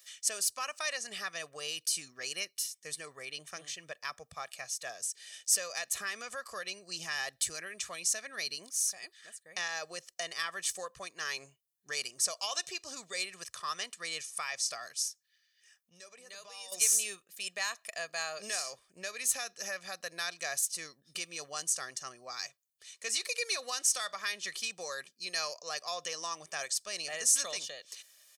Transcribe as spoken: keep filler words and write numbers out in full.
So Spotify doesn't have a way to rate it. There's no rating function, mm. but Apple Podcasts does. So at time of recording, we had two hundred twenty-seven ratings. Okay, that's great. Uh, with an average four point nine rating. So all the people who rated with comment rated five stars. Nobody had Nobody's the balls. Given you feedback about... No. Nobody's had have had the nalgas to give me a one star and tell me why. Because you could give me a one star behind your keyboard, you know, like all day long without explaining it. That is troll shit.